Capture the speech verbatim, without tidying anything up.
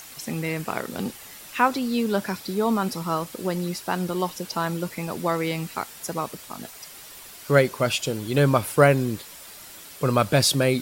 the environment. How do you look after your mental health when you spend a lot of time looking at worrying facts about the planet? Great question. You know, my friend, one of my best mates,